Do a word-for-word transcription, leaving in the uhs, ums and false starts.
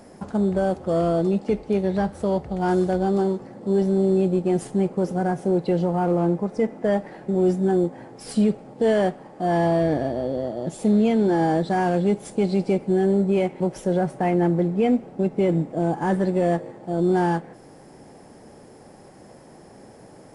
Ақындық, мектептегі жақсы оқығандығының өзінің не деген сыни көзқарасы өте жоғарылығын көрсетті. Өзінің сүйікті ісімен жетістікке жететінін де бұл кісі жастайынан білген. Өте әзіргі мына